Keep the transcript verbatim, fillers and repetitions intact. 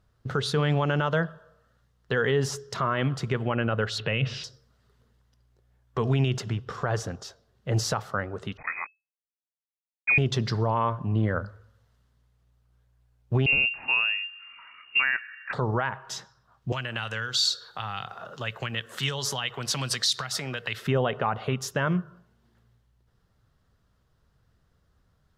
pursuing one another. There is time to give one another space, but we need to be present in suffering with each other. We need to draw near. We need to correct one another's, uh, like when it feels like, when someone's expressing that they feel like God hates them,